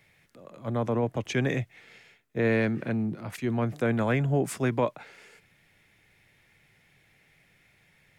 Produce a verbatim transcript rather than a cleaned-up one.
another opportunity um, in a few months down the line, hopefully. But